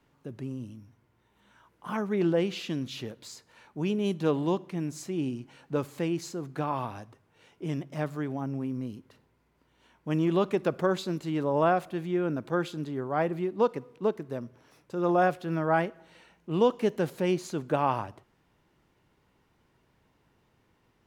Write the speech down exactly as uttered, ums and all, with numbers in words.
the being. Our relationships, we need to look and see the face of God in everyone we meet. When you look at the person to the left of you and the person to your right of you, look at, look at them to the left and the right. Look at the face of God.